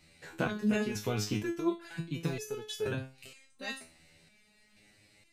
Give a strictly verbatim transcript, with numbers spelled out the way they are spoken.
Tak, taki jest polski tytuł i to jest Tory cztery. Tak?